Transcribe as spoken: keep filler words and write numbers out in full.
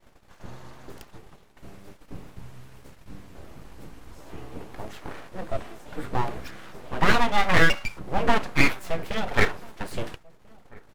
hundertachtzehn Viertel.